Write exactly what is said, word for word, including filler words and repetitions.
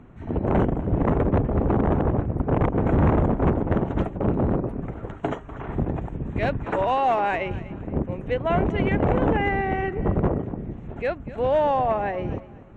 Good boy. Won't be long till you're feeling. Good boy.